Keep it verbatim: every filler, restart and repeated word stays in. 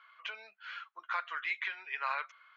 und Katholiken innerhalb